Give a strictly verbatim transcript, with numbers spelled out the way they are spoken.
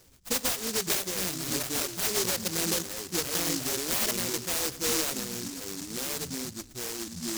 check out Eagle dot com. I highly recommend it. You'll find a lot of mandatory for you. A lot of mandatory.